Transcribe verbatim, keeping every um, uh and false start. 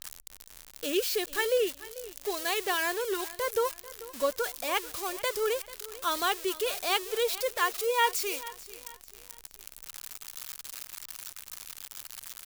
এই শেফালি, কোনায় দাঁড়ানো লোকটা তো গত এক ঘন্টা ধরে আমার দিকে একদৃষ্টে তাকিয়ে আছে।